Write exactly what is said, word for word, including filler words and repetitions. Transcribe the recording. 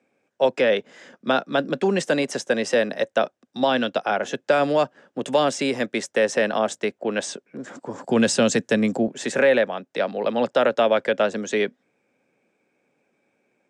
okei, mä, mä, mä tunnistan itsestäni sen, että mainonta ärsyttää mua, mutta vaan siihen pisteeseen asti, kunnes, kunnes se on sitten niin kuin, siis relevanttia mulle. Mulle tarjotaan vaikka jotain semmoisia